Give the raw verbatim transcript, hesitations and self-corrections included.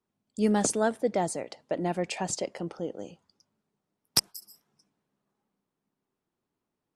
You must love the desert, but never trust it completely.